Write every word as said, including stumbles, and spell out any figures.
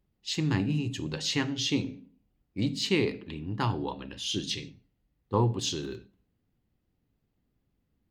心满意足地相信一切临到我们的事情都不是